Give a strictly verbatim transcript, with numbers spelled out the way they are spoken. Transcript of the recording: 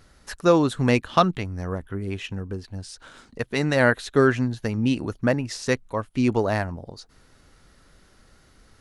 To those who make hunting their recreation or business, if in their excursions they meet with many sick or feeble animals,